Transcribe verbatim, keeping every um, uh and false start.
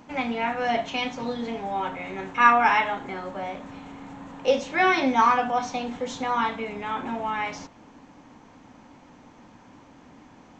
And then you have a chance of losing water. And then power, I don't know, but it's really not a blessing for snow. I do not know why.